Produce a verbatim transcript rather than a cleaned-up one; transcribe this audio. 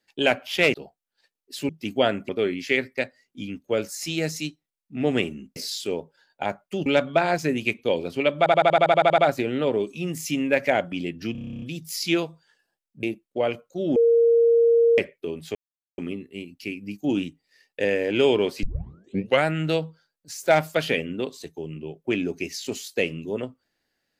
l'accesso su tutti quanti i motori di ricerca in qualsiasi momento, a tutta la base di che cosa? Sulla base del loro insindacabile giudizio di qualcuno insomma, in, che, di cui eh, loro si quando sta facendo, secondo quello che sostengono,